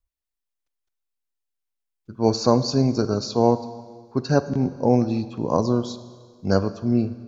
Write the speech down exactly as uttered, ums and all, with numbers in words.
It was something that I thought could happen only to others, never to me.